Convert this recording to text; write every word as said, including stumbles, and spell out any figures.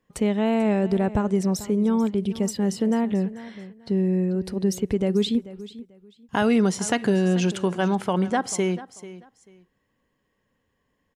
intérêt de la part des enseignants, de l'éducation nationale, de, autour de ces pédagogies. Ah oui, moi c'est ça que je trouve vraiment formidable, c'est